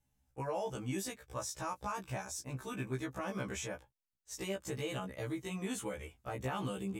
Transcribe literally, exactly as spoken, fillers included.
or all the music plus top podcasts included with your Prime membership. Stay up to date on everything newsworthy by downloading the